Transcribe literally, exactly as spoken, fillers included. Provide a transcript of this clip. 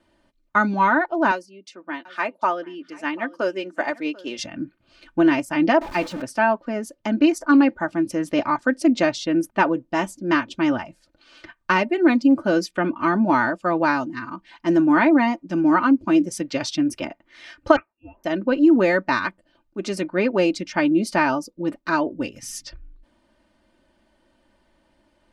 Armoire allows you to rent high-quality designer clothing for every occasion. When I signed up, I took a style quiz, and based on my preferences, they offered suggestions that would best match my life. I've been renting clothes from Armoire for a while now, and the more I rent, the more on point the suggestions get. Plus, send what you wear back, which is a great way to try new styles without waste.